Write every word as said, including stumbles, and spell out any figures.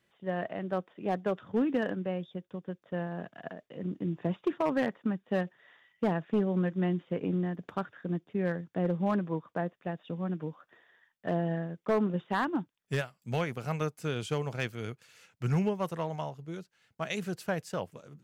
En dat, ja, dat groeide een beetje tot het uh, een, een festival werd met uh, ja, vierhonderd mensen in uh, de prachtige natuur bij de Hoorneboeg, buitenplaats de Hoorneboeg. Uh, komen we samen. Ja, mooi. We gaan dat uh, zo nog even benoemen wat er allemaal gebeurt. Maar even het feit zelf.